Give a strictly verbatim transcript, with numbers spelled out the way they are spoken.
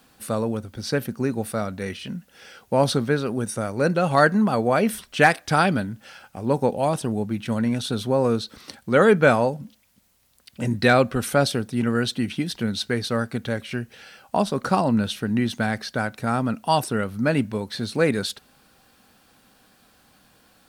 fellow with the Pacific Legal Foundation. We'll also visit with uh, Linda Harden, my wife. Jack Timon, a local author, will be joining us, as well as Larry Bell, endowed professor at the University of Houston in space architecture, also columnist for Newsmax dot com and author of many books. His latest,